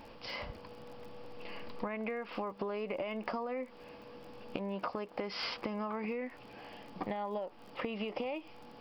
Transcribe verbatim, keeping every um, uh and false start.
render for blade and color, and you click this thing over here. Now look, preview K,